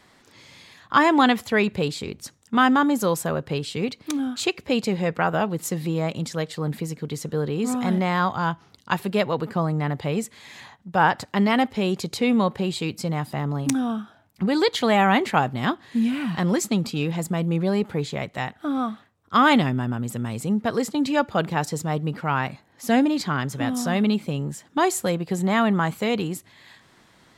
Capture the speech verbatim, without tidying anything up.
I am one of three pea shoots. My mum is also a pea shoot. Oh. Chickpea to her brother with severe intellectual and physical disabilities, right. and now uh, I forget what we're calling nana peas, but a nana pea to two more pea shoots in our family. Oh. We're literally our own tribe now. Yeah. And listening to you has made me really appreciate that. Oh. I know my mum is amazing, but listening to your podcast has made me cry so many times about oh. so many things, mostly because now in my thirties